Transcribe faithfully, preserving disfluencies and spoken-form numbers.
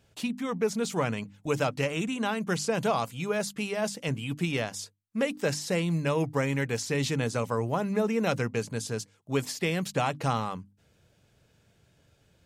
Keep your business running with up to eighty-nine percent off U S P S and U P S. Make the same no-brainer decision as over one million other businesses with Stamps dot com.